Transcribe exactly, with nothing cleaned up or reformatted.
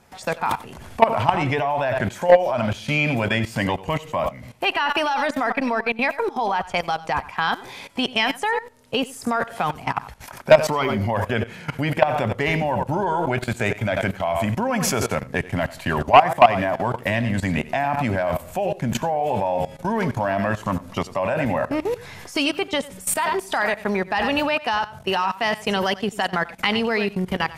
their coffee. But how do you get all that control on a machine with a single push button? Hey coffee lovers, Mark and Morgan here from whole latte love dot com. The answer? A smartphone app. That's right, Morgan. We've got the Baymore Brewer, which is a connected coffee brewing system. It connects to your Wi-Fi network, and using the app, you have full control of all brewing parameters from just about anywhere. Mm-hmm. So you could just set and start it from your bed when you wake up, the office, you know, like you said, Mark, anywhere you can connect